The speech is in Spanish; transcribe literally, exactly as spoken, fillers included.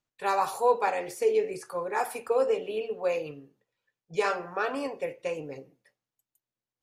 Trabajó para el sello discográfico de Lil Wayne, Young Money Entertainment.